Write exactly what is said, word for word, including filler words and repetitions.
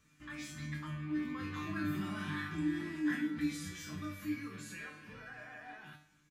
I speak up with my quiver and beasts of the field say a prayer.